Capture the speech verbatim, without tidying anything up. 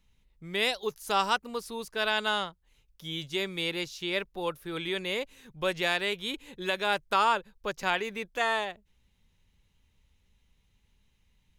में उत्साहत मसूस करा ना आं की जे मेरे शेयर पोर्टफोलियो ने बजारै गी लगातार पछाड़ी दित्ता ऐ।